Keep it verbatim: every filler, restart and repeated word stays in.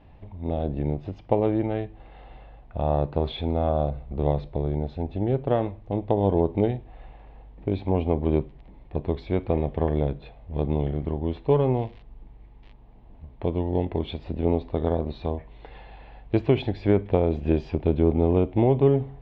на одиннадцать с половиной, а толщина два с половиной сантиметра. Он поворотный, то есть можно будет поток света направлять в одну или в другую сторону. Под углом получается девяносто градусов. Источник света здесь светодиодный эл и ди модуль.